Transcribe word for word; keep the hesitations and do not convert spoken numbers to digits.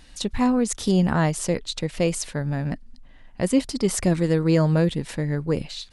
Mister Power's keen eye searched her face for a moment, as if to discover the real motive for her wish.